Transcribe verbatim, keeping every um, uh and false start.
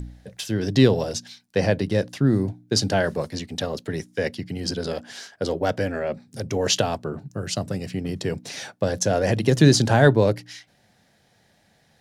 through the deal was they had to get through this entire book. As you can tell, it's pretty thick. You can use it as a as a weapon or a, a doorstop or or something if you need to. But uh, they had to get through this entire book